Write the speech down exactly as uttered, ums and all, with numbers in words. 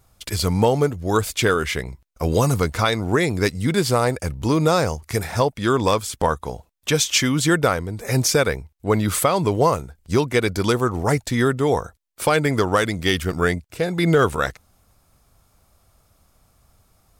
is a moment worth cherishing. A one-of-a-kind ring that you design at Blue Nile can help your love sparkle. Just choose your diamond and setting. When you've found the one, you'll get it delivered right to your door. Finding the right engagement ring can be nerve-wracking.